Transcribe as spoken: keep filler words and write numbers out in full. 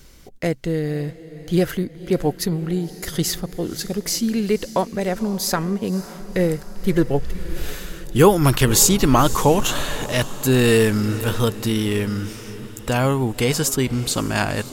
at øh, de her fly bliver brugt til mulige krigsforbrydelser. Kan du ikke sige lidt om, hvad det er for nogle sammenhænge, øh, de er blevet brugt i? Jo, man kan vel sige det meget kort, at øh, hvad hedder det, øh, der er jo Gazastriben, som er et